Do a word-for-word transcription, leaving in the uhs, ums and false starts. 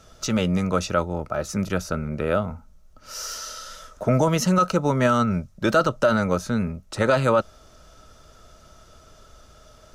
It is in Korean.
쯤에 있는 것이라고 말씀드렸었는데요. 곰곰이 생각해보면 느닷없다는 것은 제가 해왔